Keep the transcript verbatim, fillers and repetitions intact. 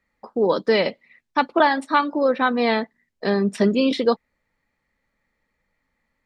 库，对，它铺兰仓库上面，嗯，曾经是个